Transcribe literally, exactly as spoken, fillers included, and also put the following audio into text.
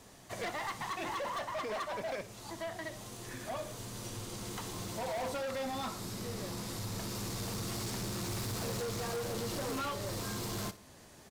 Oh, oh, sa'yo kayo mga. Mau.